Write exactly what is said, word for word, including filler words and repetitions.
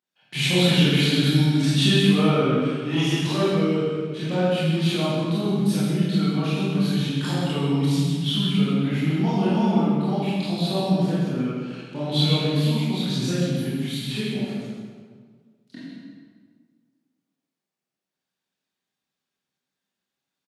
Puis je pense que ça puisse donner des idées, tu vois, heu, il y a les épreuves, heu, je sais pas, tu montes sur un poteau au bout de cinq minutes, heu, moi je tombe parce que j'ai une crampe, tu vois, ou aussi qui me saoule, tu vois? Donc heu, je me demande vraiment, heu, comment tu te transformes en fait, heu, pendant ce genre d'émission. Je pense que c'est ça qui me fait le plus kiffer quoi, en fait.